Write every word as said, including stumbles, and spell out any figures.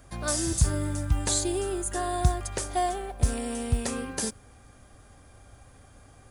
until she's got her